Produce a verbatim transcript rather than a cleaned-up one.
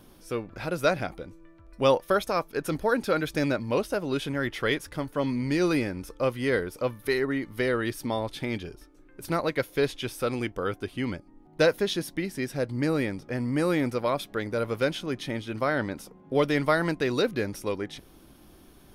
So how does that happen? Well, first off, it's important to understand that most evolutionary traits come from millions of years of very, very small changes. It's not like a fish just suddenly birthed a human. That fish's species had millions and millions of offspring that have eventually changed environments, or the environment they lived in slowly changed.